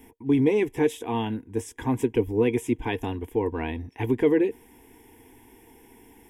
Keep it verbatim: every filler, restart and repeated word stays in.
we may have touched on this concept of legacy Python before, Brian. Have we covered it?